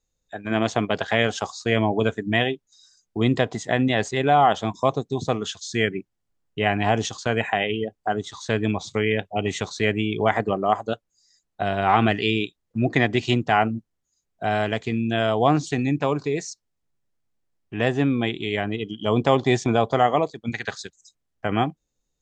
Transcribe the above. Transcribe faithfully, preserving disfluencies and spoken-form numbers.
ان انا مثلا بتخيل شخصيه موجوده في دماغي، وانت بتسالني اسئله عشان خاطر توصل للشخصيه دي. يعني هل الشخصيه دي حقيقيه؟ هل الشخصيه دي مصريه؟ هل الشخصيه دي واحد ولا واحده؟ آه عمل ايه؟ ممكن اديك هنت عنه. آه لكن وانس ان انت قلت اسم، لازم ي- يعني لو انت قلت اسم ده وطلع غلط يبقى انت كده خسرت. تمام.